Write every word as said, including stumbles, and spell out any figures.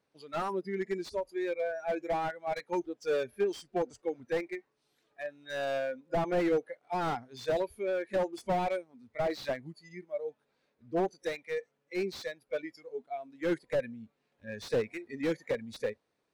onze naam natuurlijk in de stad weer uh, uitdragen. Maar ik hoop dat uh, veel supporters komen tanken. En uh, daarmee ook A, zelf uh, geld besparen. Want de prijzen zijn goed hier. Maar ook door te tanken één cent per liter ook aan de Jeugdacademy uh, steken. In de Jeugdacademy steken.